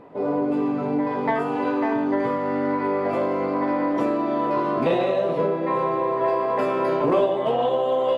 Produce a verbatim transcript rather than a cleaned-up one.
Never grow old.